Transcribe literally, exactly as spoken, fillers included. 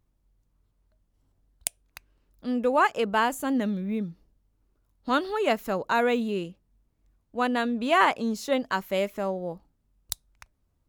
Ndowa ebaasa nam wim. Hɔn ho yɛ fɛw ara yie. Wɔnam bea a nhwiren afɛɛfɛw wɔ.